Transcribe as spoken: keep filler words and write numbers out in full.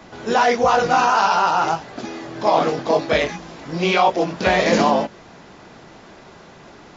La igualdad con un convenio puntero.